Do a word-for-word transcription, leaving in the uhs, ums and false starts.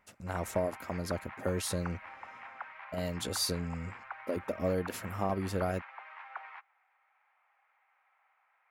and how far I've come as like a person, and just in like the other different hobbies that I